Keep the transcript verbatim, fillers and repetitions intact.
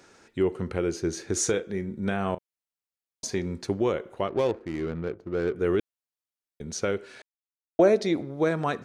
your competitors has certainly now seen to work quite well for you, and that there, there is. And so, where do you, where might